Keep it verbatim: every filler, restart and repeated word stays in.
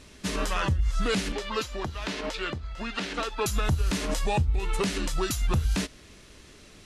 Made from liquid nitrogen. We the type of men that bumble to the waistband.